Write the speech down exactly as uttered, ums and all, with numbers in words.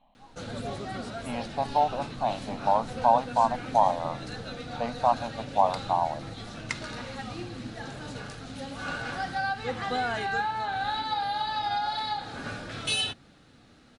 He assembled and trained a large polyphonic choir based on his acquired knowledge. Goodbye, goodbye.